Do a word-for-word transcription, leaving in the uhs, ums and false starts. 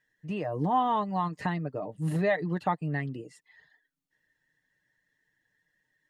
idea, long, long time ago. Very, we're talking nineties.